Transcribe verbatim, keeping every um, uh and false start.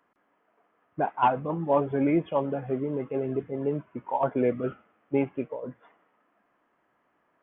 The album was released on the heavy metal independent record label Base Records.